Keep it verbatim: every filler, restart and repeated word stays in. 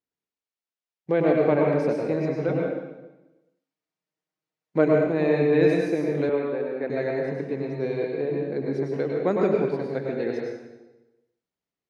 Bueno, para empezar, ¿tienes empleo? Bueno, eh, de ese empleo, de de la ganancia que tienes de, de, de ese empleo, ¿cuánto porcentaje llegas a?